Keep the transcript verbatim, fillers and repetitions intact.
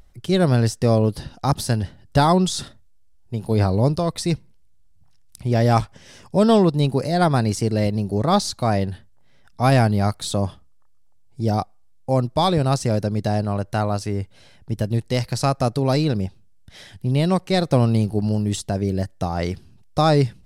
kirjaimellisesti ollut ups and downs, niin kuin ihan Lontooksi. Ja, ja on ollut niin kuin elämäni silleen niin kuin raskain ajanjakso, ja on paljon asioita, mitä en ole tällaisia, mitä nyt ehkä saattaa tulla ilmi. Niin en ole kertonut niin kuin mun ystäville tai, tai